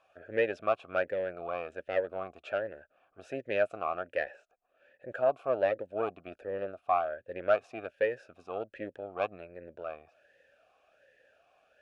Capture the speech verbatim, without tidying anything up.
who made as much of my going away as if I were going to China, received me as an honored guest, and called for a log of wood to be thrown in the fire, that he might see the face of his old pupil reddening in the blaze.